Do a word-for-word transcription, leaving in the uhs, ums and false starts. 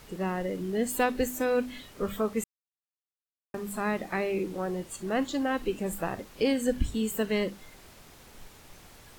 that in this episode we're focusing on one side. I wanted to mention that because that is a piece of it.